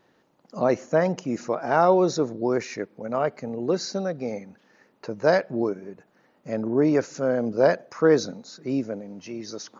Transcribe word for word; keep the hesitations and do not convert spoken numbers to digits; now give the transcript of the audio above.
I thank you for hours of worship when I can listen again to that word and reaffirm that presence even in Jesus Christ.